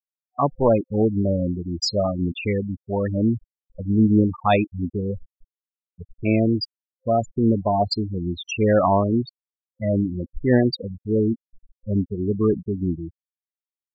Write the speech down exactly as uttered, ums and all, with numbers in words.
upright old man that he saw in the chair before him, of medium height and girth, with hands clasping the bosses of his chair arms, and an appearance of great and deliberate dignity.